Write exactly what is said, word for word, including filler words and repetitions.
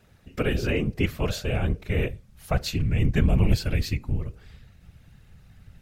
presenti, forse anche facilmente, ma non ne sarei sicuro.